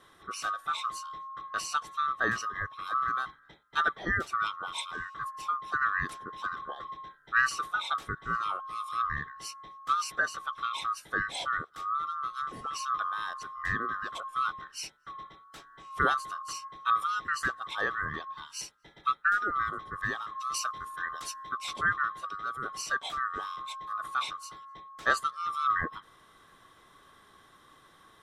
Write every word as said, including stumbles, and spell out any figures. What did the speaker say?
percent efficiency, a sixteen thousand R P M unit, and a power to weight ratio of two point eight per kilogram, is sufficient for rural E V needs. These specifications fall short in meeting the increasing demands of rural electric vehicles. For instance, in vehicles like the Pioneer E M S, the model will provide a decent performance with standard to deliver exceptional range and efficiency as the E V market